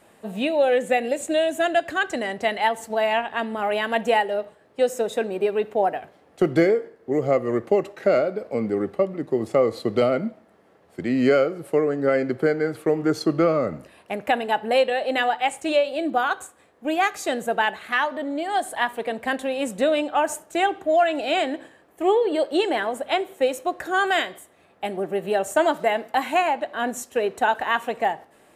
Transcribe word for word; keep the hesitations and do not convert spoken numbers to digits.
Viewers and listeners on the continent and elsewhere, I'm Mariama Diallo, your social media reporter. Today, we'll have a report card on the Republic of South Sudan, three years following our independence from the Sudan. And coming up later in our S T A inbox, reactions about how the newest African country is doing are still pouring in through your emails and Facebook comments. And we'll reveal some of them ahead on Straight Talk Africa.